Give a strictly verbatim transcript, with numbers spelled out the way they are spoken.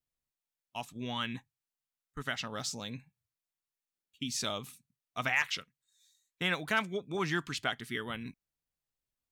off one professional wrestling piece of, of action. Dana, kind of what, what was your perspective here when